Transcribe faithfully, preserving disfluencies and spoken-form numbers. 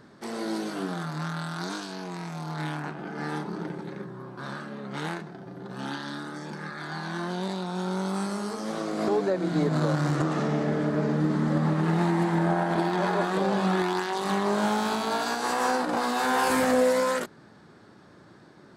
Tu devi dirlo.